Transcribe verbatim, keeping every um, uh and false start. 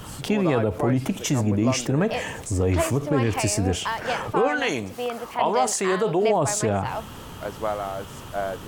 fikir ya da politik çizgi değiştirmek zayıflık belirtisidir. Örneğin Avrasya ya da Doğu Asya